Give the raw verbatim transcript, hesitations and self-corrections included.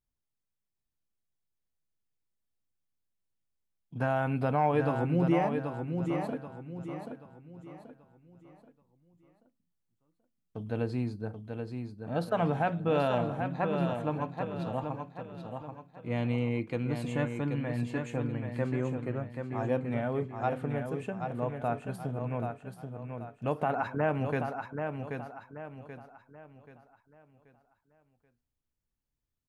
ده ده نوعه ايه؟ ده ده غموض نوعه ايه؟ يعني؟ ده غموض يعني؟ مسلسل؟ طب ده لذيذ ده. طب ده لذيذ ده. بس انا بحب بس انا بحب بحب اشوف افلام اكتر بحب اشوف افلام بصراحه. اكتر بصراحه. يعني كان لسه شايف يعني فيلم كان لسه شايف انسبشن فيلم من كام يوم انسبشن من كده، كام يوم عجبني كده، قوي. عارف فيلم عجبني قوي. انسبشن عارف اللي هو فيلم بتاع انسبشن اللي كريستوفر هو بتاع نولان، كريستوفر نولان، اللي هو بتاع الاحلام اللي هو بتاع وكده. الاحلام وكده.